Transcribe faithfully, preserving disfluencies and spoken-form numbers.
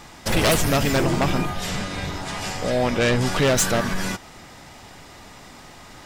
Das kann ich alles im Nachhinein noch machen. Und äh, who cares dann?